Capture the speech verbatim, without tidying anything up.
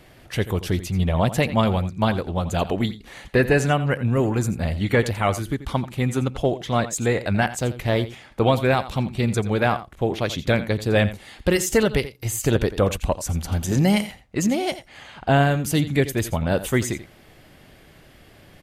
trick or treating, you know, I take my ones, my little ones out, but we there, there's an unwritten rule, isn't there? You go to houses with pumpkins and the porch lights lit, and that's okay. The ones without pumpkins and without porch lights, you don't go to them. But it's still a bit, it's still a bit dodge pot sometimes, isn't it? Isn't it? Um, so you can go to this one at three six.